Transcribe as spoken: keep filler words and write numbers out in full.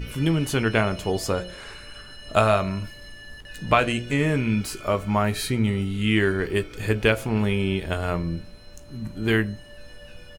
Newman Center down in Tulsa. Um, by the end of my senior year, it had definitely um, there